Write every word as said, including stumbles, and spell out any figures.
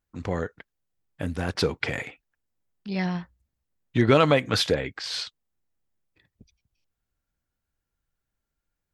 part, and that's okay. Yeah. You're going to make mistakes.